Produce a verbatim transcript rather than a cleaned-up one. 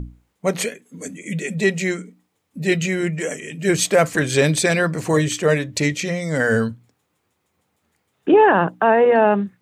What's did you did you do stuff for Zen Center before you started teaching, or? Yeah, I um,